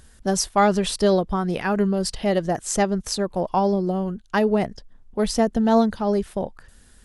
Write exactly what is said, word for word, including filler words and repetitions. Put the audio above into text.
Thus farther still upon the outermost head of that seventh circle all alone, I went, where sat the melancholy folk.